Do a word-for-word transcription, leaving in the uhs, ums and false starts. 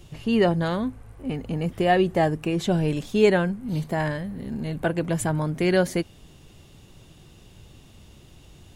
elegidos, ¿no? En, en este hábitat que ellos eligieron, en esta en el Parque Plaza Montero, se